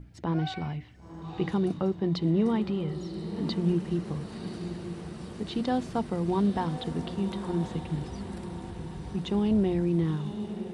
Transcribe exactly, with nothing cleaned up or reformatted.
Spanish life, becoming open to new ideas and to new people. But she does suffer one bout of acute homesickness. We join Mary now